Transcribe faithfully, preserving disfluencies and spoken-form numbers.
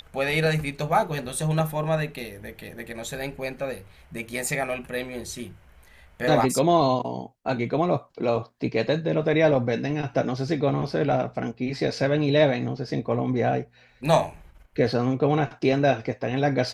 puede ir a distintos bancos. Entonces es una forma de que, de que, de que no se den cuenta de, de quién se ganó el premio en sí. Pero Aquí así, como, aquí como los, los tiquetes de lotería los venden hasta, no sé si conoces la franquicia Seven Eleven, no sé si en Colombia hay, no. que son como unas tiendas que están en las